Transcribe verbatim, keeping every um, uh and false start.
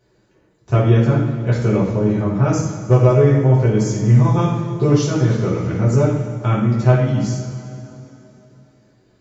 طبیعتاً اختلاف‌هایی هم هست و برای ما فلسطینی‌ها هم داشتن اختلاف نظر امری طبیعی است.